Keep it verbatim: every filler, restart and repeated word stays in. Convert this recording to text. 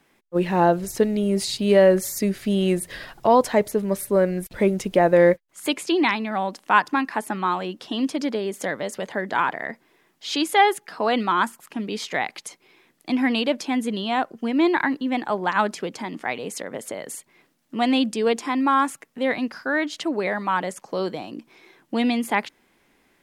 We have Sunnis, Shias, Sufis, all types of Muslims praying together. sixty-nine-year-old Fatma Qasamali came to today's service with her daughter. She says co-ed mosques can be strict. In her native Tanzania, women aren't even allowed to attend Friday services. When they do attend mosque, they're encouraged to wear modest clothing. Women's section